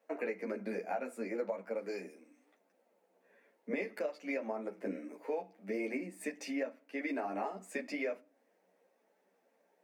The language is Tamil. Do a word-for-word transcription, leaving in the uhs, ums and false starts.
கிடைக்கும் என்று அரசு எதிர்பார்க்கிறது. மேற்கு ஆஸ்திரேலியா மாநிலத்தின் ஹோப் வேலி, சிட்டி ஆஃப் கெவினானா, சிட்டி ஆஃப்